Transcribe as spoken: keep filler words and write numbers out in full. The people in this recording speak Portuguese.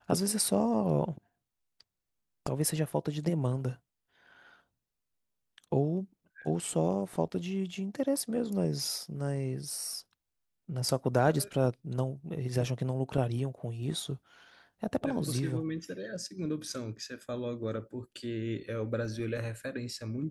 Às vezes é só, talvez seja falta de demanda, ou, ou só falta de, de interesse mesmo nas, nas, nas faculdades para não, eles acham que não lucrariam com isso. É até É, plausível. possivelmente seria a segunda opção que você falou agora, porque é, o Brasil ele é referência